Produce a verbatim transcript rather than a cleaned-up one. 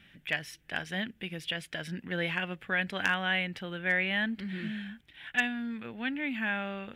Jess doesn't, because Jess doesn't really have a parental ally until the very end. Mm-hmm. I'm wondering how